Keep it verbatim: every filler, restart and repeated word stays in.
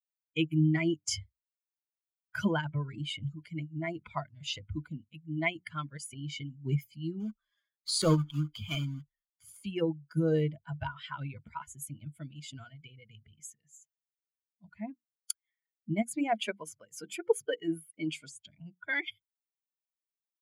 ignite collaboration, who can ignite partnership, who can ignite conversation with you so you can feel good about how you're processing information on a day-to-day basis. Okay? Next, we have triple split. So triple split is interesting, okay?